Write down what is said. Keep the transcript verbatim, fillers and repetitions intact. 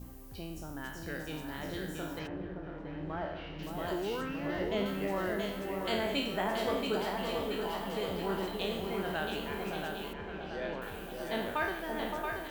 Chainsaw Massacre, imagine something much, much and more, and I think that's what puts people more than anything about the action. And part of that, and part of